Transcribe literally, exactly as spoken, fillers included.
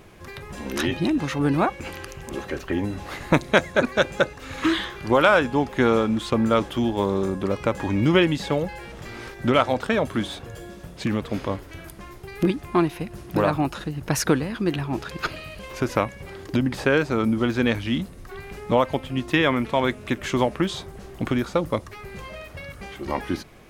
Oui. Très bien, bonjour Benoît. Bonjour Catherine. Voilà, et donc euh, nous sommes là autour euh, de la table pour une nouvelle émission de la rentrée en plus, si je ne me trompe pas. Oui, en effet, de voilà. La rentrée, pas scolaire, mais de la rentrée. C'est ça. deux mille seize, euh, nouvelles énergies, dans la continuité et en même temps avec quelque chose en plus. On peut dire ça ou pas ? Quelque chose en plus.